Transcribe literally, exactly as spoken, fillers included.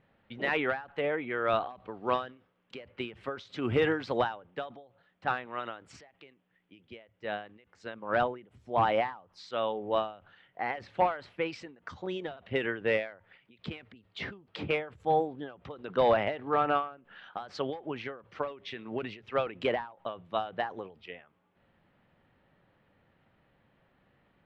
Now you're out there, you're uh, up a run, get the first two hitters, allow a double, tying run on second. You get uh, Nick Zamorelli to fly out. So uh, as far as facing the cleanup hitter there, you can't be too careful, you know, putting the go-ahead run on. Uh, so what was your approach, and what did you throw to get out of uh, that little jam?